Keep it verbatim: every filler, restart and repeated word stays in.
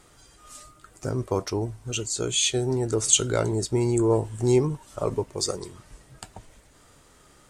Wtem poczuł, że coś się niedostrzegalnie zmieniło w nim albo poza nim.